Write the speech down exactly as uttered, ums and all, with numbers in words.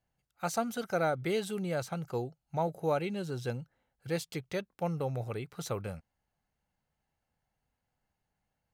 आसाम सोरखारा बे जुनिया सानखौ मावख'आरि नोजोरजों रेस्ट्रिक्टेड बन्द महरै फोसावदों।